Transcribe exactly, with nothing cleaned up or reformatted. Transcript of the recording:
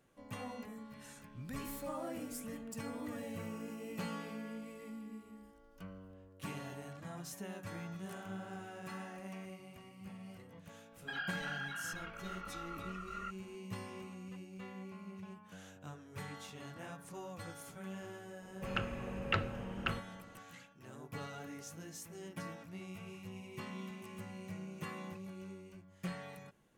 Before you slipped away, getting lost every night, forgetting something to eat. I'm reaching out for a friend, nobody's listening to me.